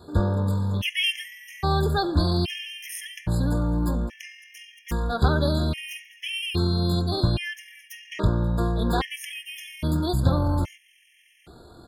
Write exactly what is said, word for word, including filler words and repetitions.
From me to a heartache, and I think it's no